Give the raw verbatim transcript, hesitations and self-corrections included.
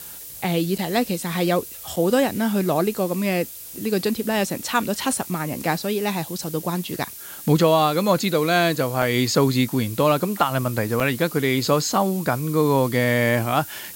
誒議題咧，其實係有好多人啦去攞呢個咁嘅呢個津貼啦，有成差唔多七十萬人㗎，所以咧係好受到關注㗎。冇錯啊，咁我知道咧就係數字固然多啦，咁但係問題就係咧，而家佢哋所收緊嗰個嘅嚇